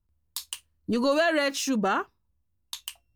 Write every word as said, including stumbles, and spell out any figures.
You go wear red shoe ba?